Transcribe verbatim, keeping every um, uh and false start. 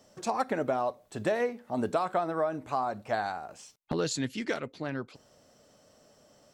We're talking about today on the Doc on the Run podcast. Now listen, if you got a planter